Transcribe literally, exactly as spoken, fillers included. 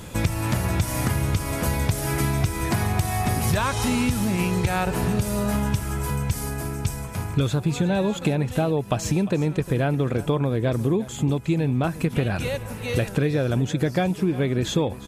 Los aficionados que han estado pacientemente esperando el retorno de Garth Brooks no tienen más que esperar. La estrella de la música country regresó.